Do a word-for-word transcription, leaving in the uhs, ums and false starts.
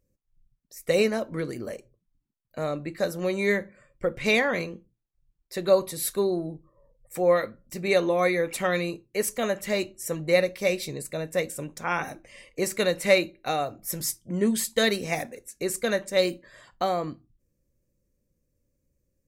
staying up really late. Um, because when you're preparing to go to school for to be a lawyer, attorney, it's going to take some dedication. It's going to take some time. It's going to take uh, some new study habits. It's going to take um,